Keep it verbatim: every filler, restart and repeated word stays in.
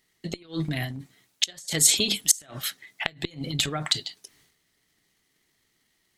said the old man, just as he himself had been interrupted.